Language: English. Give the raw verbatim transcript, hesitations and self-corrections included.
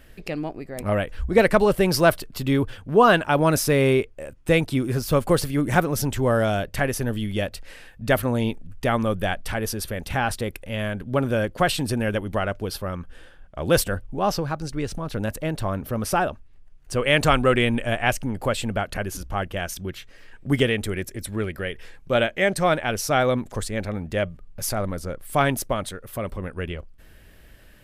Weekend, won't we, Greg? All right. We got a couple of things left to do. One, I want to say thank you. So, of course, if you haven't listened to our uh, Titus interview yet, definitely download that. Titus is fantastic. And one of the questions in there that we brought up was from a listener who also happens to be a sponsor, and that's Anton from Asylum. So Anton wrote in uh, asking a question about Titus's podcast, which we get into it. It's it's really great. But uh, Anton at Asylum, of course, Anton and Deb, Asylum is a fine sponsor of Fun Employment Radio.